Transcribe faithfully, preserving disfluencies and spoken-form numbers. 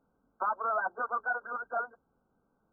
ତାପରେ ରାଜ୍ୟ ସରକାର ବିରୋଧୀ ଚାଲିଛି